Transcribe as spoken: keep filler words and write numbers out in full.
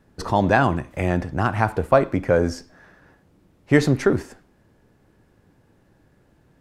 calm down and not have to fight, because here's some truth.